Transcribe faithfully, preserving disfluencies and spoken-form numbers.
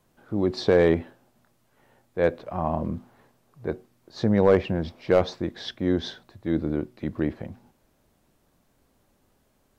who would say that, um, that simulation is just the excuse to do the debriefing.